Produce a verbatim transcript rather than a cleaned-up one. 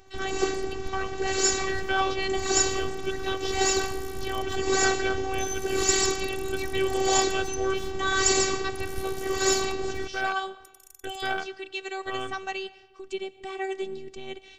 You could give it over to somebody who did it better than you did.